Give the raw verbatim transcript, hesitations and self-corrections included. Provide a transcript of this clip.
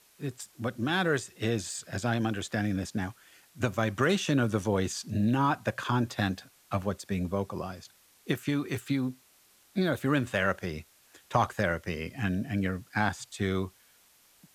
It's what matters is, as I am understanding this now, the vibration of the voice, not the content of what's being vocalized. If you, if you, you know, if you're in therapy, talk therapy, and and you're asked to